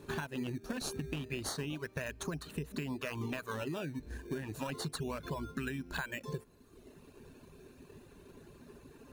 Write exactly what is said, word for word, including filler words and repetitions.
Having impressed the B B C with their twenty fifteen game Never Alone, we're invited to work on Blue Planet.